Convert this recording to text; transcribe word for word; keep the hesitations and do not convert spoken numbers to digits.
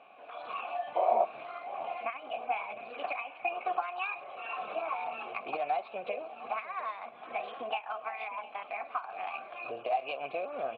Now you get to, did you get your ice cream coupon yet? Yeah. You get an ice cream too? Yeah, that you can get over at the bear paw over there. Does Dad get one too? Or?